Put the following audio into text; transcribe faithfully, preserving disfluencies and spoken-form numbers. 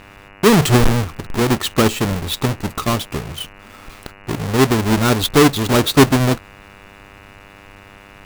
In turn, with great expression and distinctive costumes, the neighbor of the United States is like sleeping next